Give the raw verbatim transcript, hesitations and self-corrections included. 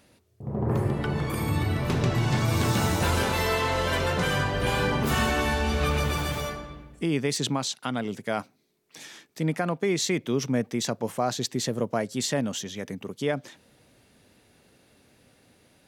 Οι ειδήσεις μας αναλυτικά. Την ικανοποίησή τους με τις αποφάσεις της Ευρωπαϊκής Ένωσης για την Τουρκία